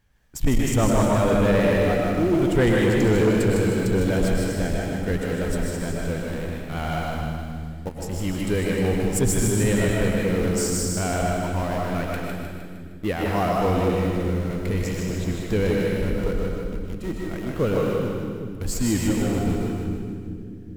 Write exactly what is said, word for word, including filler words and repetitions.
Speaking to someone the other day, like, all the trainees do it to, to a lesser extent, a greater lesser extent, don't they? Um, obviously, he was doing it more consistently, and I think it was uh, high, like, yeah, higher volume of cases which he was doing. But, but you do, like, you've got to assume that all